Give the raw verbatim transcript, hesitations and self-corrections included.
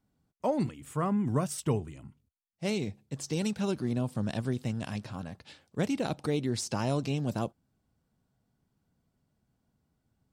Only from Rust-Oleum. Hey, it's Danny Pellegrino from Everything Iconic. Ready to upgrade your style game without